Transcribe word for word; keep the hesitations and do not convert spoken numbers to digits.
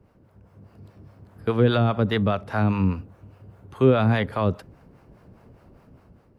คือเวลาปฏิบัติธรรมเพื่อให้เข้า